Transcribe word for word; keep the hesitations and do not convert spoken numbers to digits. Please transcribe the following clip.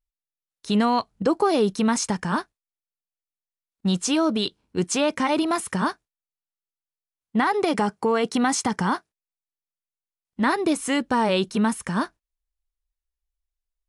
昨日どこへ行きましたか？日曜日、家へ帰りますか？なんで学校へ来ましたか？なんでスーパーへ行きますか？